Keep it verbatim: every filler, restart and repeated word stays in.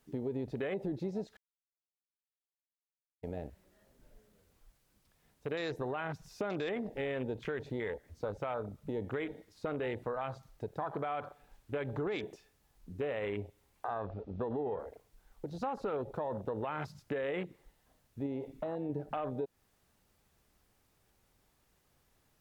be with you today through Jesus Christ. Amen. Today is the last Sunday in the church year, so I thought it would be a great Sunday for us to talk about the great day of the Lord, which is also called the last day, the end of the